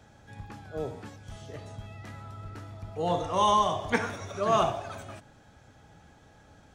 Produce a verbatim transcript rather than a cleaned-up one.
Oh, shit. Oh, oh, oh.